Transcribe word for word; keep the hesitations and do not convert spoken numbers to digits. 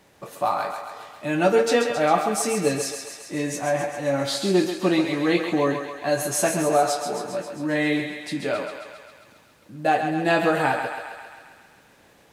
of five. And another tip, I often see this, is I, our students putting a re chord as the second to last chord, like re to do. That never happened.